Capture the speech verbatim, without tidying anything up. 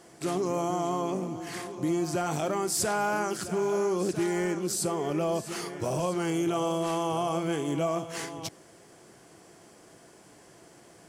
بی زهران سخت بود این سالا با میلا میلا